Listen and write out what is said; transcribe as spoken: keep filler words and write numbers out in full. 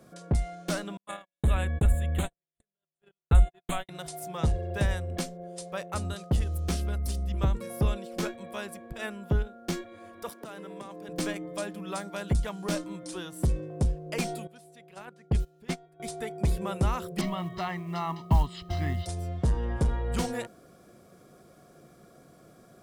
Deine Mama schreibt, dass sie keine Kinder will an den Weihnachtsmann. Denn bei anderen Kids beschwert sich die Mom, sie soll nicht rappen, weil sie pennen will. Doch deine Mom pennt weg, weil du langweilig am Rappen bist. Ey, du bist hier gerade gefickt. Ich denk nicht mal nach, wie man deinen Namen ausspricht. Junge,